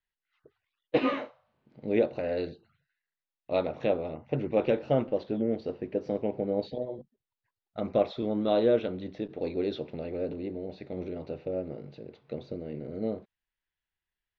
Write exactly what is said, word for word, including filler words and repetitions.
Oui, après, ouais, mais après, bah, en fait, je veux pas qu'elle crainte parce que bon, ça fait quatre cinq ans qu'on est ensemble. Elle me parle souvent de mariage, elle me dit, tu sais, pour rigoler sur ton rigolade, oui, bon, c'est quand je deviens ta femme, tu sais, des trucs comme ça, nan, nan, nan.